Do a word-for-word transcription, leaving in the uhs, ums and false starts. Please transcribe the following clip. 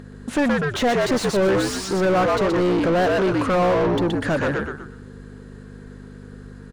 Clifford checked his horse reluctantly and gallantly crawled into the cutter.